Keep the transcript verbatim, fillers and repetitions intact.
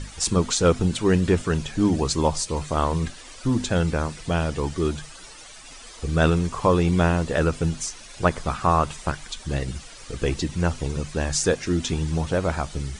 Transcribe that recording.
The smoke serpents were indifferent who was lost or found, who turned out bad or good. The melancholy mad elephants, like the hard fact men, abated nothing of their set routine whatever happened.